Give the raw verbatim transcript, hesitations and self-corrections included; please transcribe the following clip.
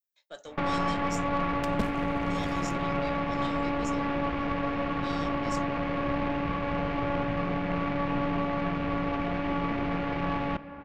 But the one that was almost on there, well, no, it was a, um, it's